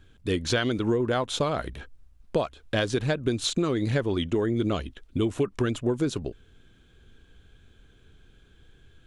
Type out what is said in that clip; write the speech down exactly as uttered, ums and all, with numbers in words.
They examined the road outside, but as it had been snowing heavily during the night, no footprints were visible.